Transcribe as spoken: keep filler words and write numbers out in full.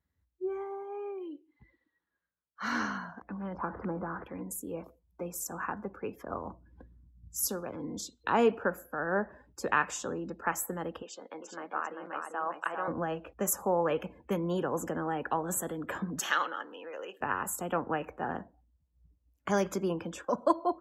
Yay! I'm going to talk to my doctor and see if they still have the pre-fill syringe. I prefer to actually depress the medication into my body myself. I don't like this whole, like, the needle's gonna, like, all of a sudden come down on me really fast. I don't like the, I like to be in control.